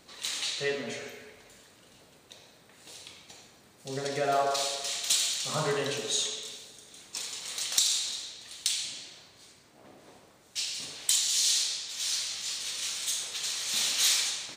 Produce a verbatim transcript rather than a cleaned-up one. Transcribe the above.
tape measure. We're going to get out one hundred inches.